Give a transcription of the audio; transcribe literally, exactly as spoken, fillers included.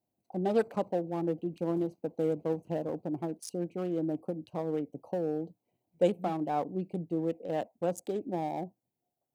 Another couple wanted to join us, but they had both had open heart surgery and they couldn't tolerate the cold. They found out we could do it at Westgate Mall.